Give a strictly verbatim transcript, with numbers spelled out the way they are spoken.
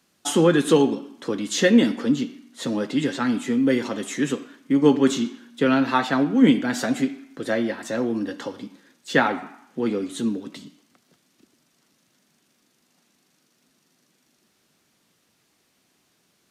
所谓的祖国脱离千年困境，成为地球上一句美好的去处。如果不急，就让它像乌云一般散去，不再压在我们的头顶。假如我有一只摩的。